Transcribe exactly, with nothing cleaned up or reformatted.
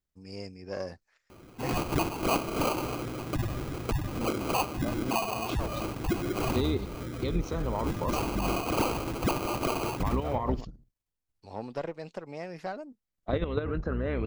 ميامي بقى ليه يا ابني؟ سهله معروفه اصلا، معلومه معروفه. ما هو مدرب انتر ميامي فعلا. ايوه مدرب انتر ميامي.